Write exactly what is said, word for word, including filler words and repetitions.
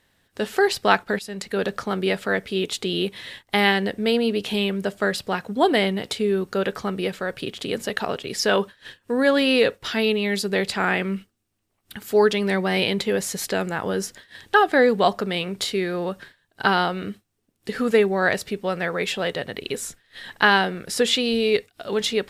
the first Black person to go to Columbia for a PhD, and Mamie became the first Black woman to go to Columbia for a PhD in psychology. So really pioneers of their time, forging their way into a system that was not very welcoming to um, who they were as people and their racial identities. Um, so she, when she